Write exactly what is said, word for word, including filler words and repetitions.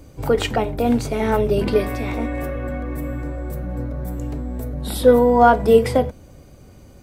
कुछ कंटेंट्स हैं, हम देख लेते हैं। सो so, आप देख सकते